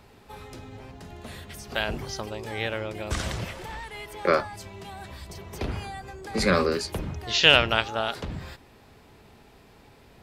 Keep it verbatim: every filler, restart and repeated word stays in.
Spend or something, or get a real gun though. Bruh. He's gonna lose. You shouldn't have knifed that.